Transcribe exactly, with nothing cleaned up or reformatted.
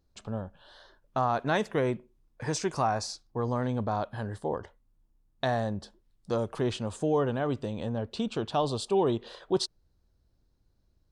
entrepreneur. Uh, ninth grade history class, we're learning about Henry Ford and the creation of Ford and everything. And their teacher tells a story which